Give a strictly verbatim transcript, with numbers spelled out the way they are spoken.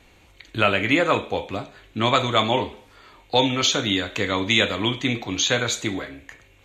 L'alegria del poble no va durar molt. Hom no sabia que gaudia de l'últim concert estiuenc.